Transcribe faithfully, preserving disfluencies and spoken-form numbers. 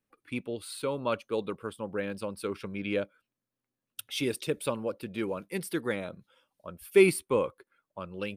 people so much build their personal brands on social media. She has tips on what to do on Instagram, on Facebook, on LinkedIn.